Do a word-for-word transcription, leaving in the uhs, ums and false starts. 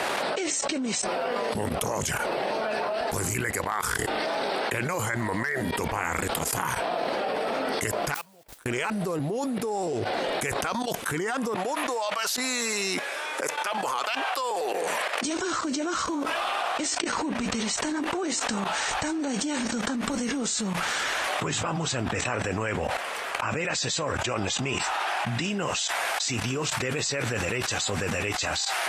Es que me... Montoya, pues dile que baje, que no es el momento para retrasar, que estamos creando el mundo, que estamos creando el mundo, a ver si estamos atentos. Ya bajo, ya bajo. Es que Júpiter es tan apuesto, tan gallardo, tan poderoso. Pues vamos a empezar de nuevo. A ver, asesor John Smith, dinos si Dios debe ser de derechas o de derechas.